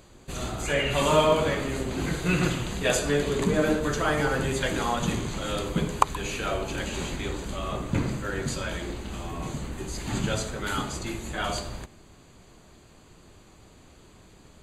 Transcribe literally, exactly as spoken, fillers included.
Uh, saying hello, thank you. Yes, we, we have it, we're trying out a new technology uh, with this show, which actually should be uh, very exciting. Uh, it's, it's just come out. Steve Kowski